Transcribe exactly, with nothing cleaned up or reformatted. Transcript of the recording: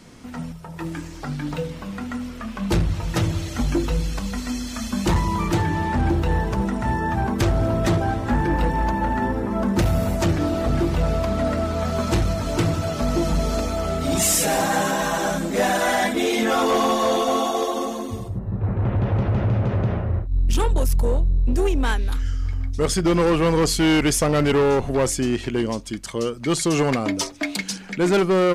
Merci de nous rejoindre sur Isanganiro. Voici les grands titres de ce journal. Les éleveurs